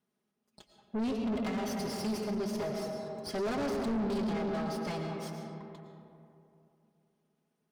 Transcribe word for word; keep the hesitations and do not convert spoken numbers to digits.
We've been asked to cease and desist, so let us do meet our most things.